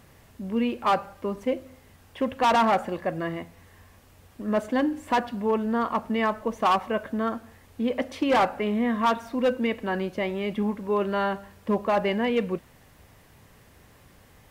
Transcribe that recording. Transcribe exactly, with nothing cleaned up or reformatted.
बुरी आदतों से छुटकारा हासिल करना है। मसलन सच बोलना, अपने आप को साफ रखना, ये अच्छी आदतें हैं, हर सूरत में अपनानी चाहिए। झूठ बोलना, धोखा देना ये बुरी